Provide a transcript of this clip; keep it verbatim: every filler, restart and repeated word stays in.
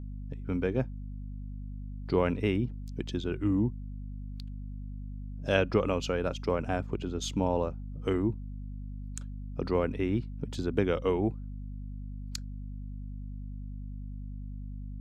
even bigger. Draw an E, which is a U. Uh, draw, no, sorry, that's draw an F, which is a smaller U. I'll draw an E, which is a bigger O.